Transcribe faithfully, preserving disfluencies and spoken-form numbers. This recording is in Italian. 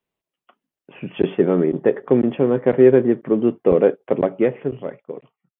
Successivamente comincia una carriera di produttore per la Geffen Records.